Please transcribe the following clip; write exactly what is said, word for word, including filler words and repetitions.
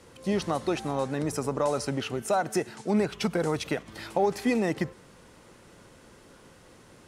Тішна точно на одне місце забрали собі швейцарці, у них чотири очки. А от фіни, які